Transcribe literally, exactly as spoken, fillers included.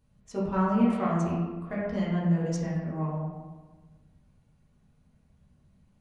So Polly and Phronsie crept in unnoticed after all.